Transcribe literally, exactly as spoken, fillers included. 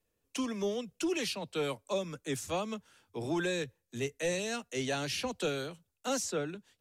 tout le monde, tous les chanteurs, hommes et femmes, roulaient les airs et il y a un chanteur, un seul,